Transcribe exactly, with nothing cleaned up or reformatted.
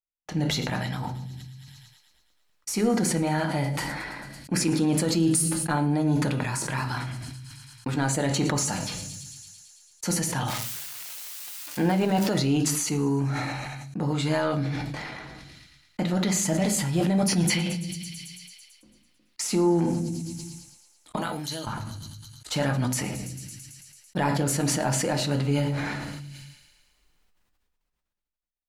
nepřipravenou. Sue, to jsem já, Ed. Musím ti něco říct a není to dobrá zpráva. Možná se radši posaď. Co se stalo? Nevím, jak to říct, Sue. Bohužel... Edwarde Seversa je v nemocnici. Sue... Ona umřela. Včera v noci. Vrátil jsem se asi až ve dvě.